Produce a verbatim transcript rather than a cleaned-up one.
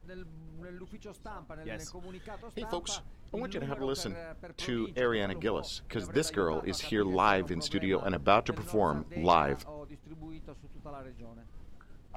Yes. Hey folks, I want you to have a listen to Ariana Gillis, because this girl is here live in studio and about to perform live.